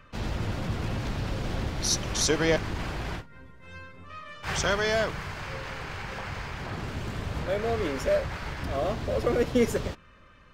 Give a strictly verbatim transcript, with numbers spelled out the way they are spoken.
Sergio. Sergio. No more music. Oh, what's wrong with the music?